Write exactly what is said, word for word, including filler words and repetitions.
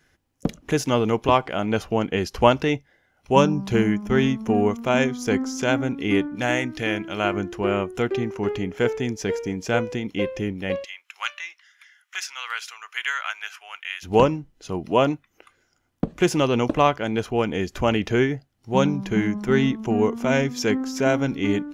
Place another note block, and this one is twenty. one, two, three, four, five, six, seven, eight, nine, ten, eleven, twelve, thirteen, fourteen, fifteen, sixteen, seventeen, eighteen, nineteen, twenty. Place another redstone repeater, and this one is one. So one. Place another note block, and this one is twenty-two. one, two, three, four, five, six, seven, eight,